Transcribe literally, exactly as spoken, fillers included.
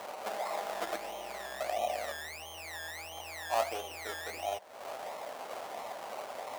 Operating system on.